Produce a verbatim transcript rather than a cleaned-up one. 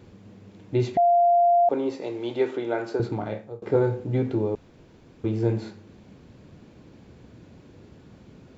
Disputes between companies and media freelancers might occur due to a reasons.